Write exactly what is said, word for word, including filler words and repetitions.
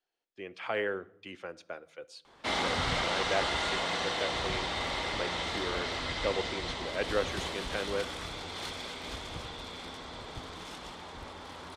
the entire defense benefits. So linebackers can get that clean. Might be fewer double teams for the edge rushers to contend with.